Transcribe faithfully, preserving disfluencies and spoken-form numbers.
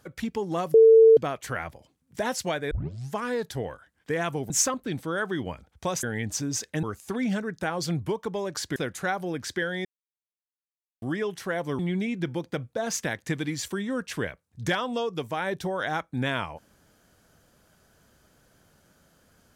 People love about travel. That's why they love Viator. They have over something for everyone. Plus experiences and over three hundred thousand bookable experiences. Their travel experience. Real traveler, you need to book the best activities for your trip. Download the Viator app now.